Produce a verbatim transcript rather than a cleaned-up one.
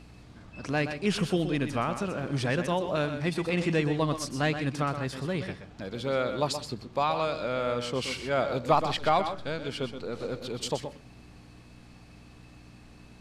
Het lijk is gevonden in het water. Uh, u zei dat al. Uh, heeft u ook enig idee hoe lang het lijk in het water heeft gelegen? Nee, dat is uh, lastig te bepalen. Uh, zoals, ja, het water is koud, hè, dus het, het, het, het stof